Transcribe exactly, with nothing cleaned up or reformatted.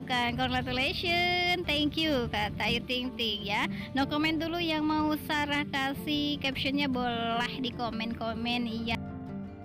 Kan, congratulations, thank you Kak Ayu Ting Ting ya. No komen dulu, yang mau Sarah kasih captionnya boleh di komen-komen ya.